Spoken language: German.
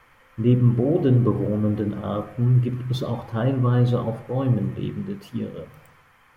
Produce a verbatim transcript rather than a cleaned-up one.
Neben bodenbewohnenden Arten gibt es auch teilweise auf Bäumen lebende Tiere.